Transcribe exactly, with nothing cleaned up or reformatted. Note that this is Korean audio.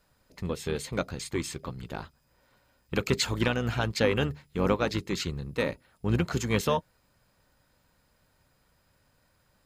같은 것을 생각할 수도 있을 겁니다. 이렇게 적이라는 한자에는 여러 가지 뜻이 있는데 오늘은 그 중에서